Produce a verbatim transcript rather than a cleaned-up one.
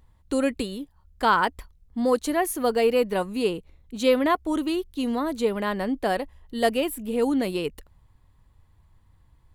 तुरटी, काथ, मोचरस वगैरे द्रव्ये जेवणापूर्वी किंवा जेवणानंतर लगेच घेऊ नयेत.